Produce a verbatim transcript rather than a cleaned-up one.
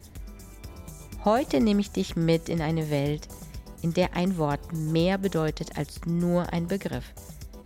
Heute nehme ich dich mit in eine Welt, in der ein Wort mehr bedeutet als nur ein Begriff.